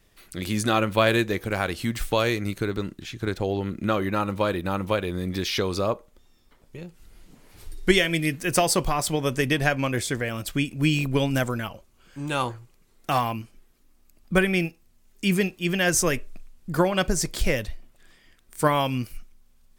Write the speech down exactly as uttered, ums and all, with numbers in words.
Like, he's not invited. They could have had a huge fight, and he could have been. She could have told him, "No, you're not invited, not invited," and then he just shows up. Yeah. But yeah, I mean, it's also possible that they did have him under surveillance. We we will never know. No. Um, but I mean, even even as like growing up as a kid, from